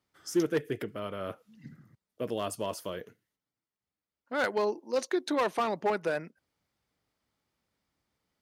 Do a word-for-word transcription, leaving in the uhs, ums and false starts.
See what they think about uh about the last boss fight. All right, well, let's get to our final point then.